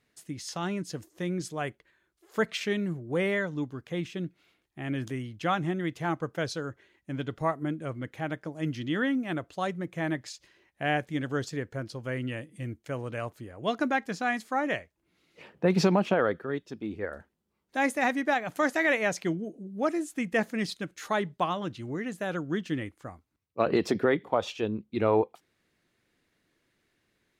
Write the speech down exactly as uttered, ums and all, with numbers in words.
It's the science of things like friction, wear, lubrication, and is the John Henry Town Professor in the Department of Mechanical Engineering and Applied Mechanics at the University of Pennsylvania in Philadelphia. Welcome back to Science Friday. Thank you so much, Ira. Great to be here. Nice to have you back. First, I got to ask you, what is the definition of tribology? Where does that originate from? Well, it's a great question. You know,